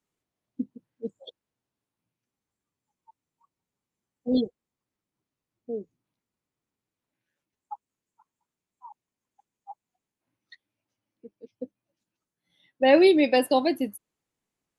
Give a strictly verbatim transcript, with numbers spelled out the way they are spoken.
Oui, oui. Bah oui, mais parce qu'en fait, c'est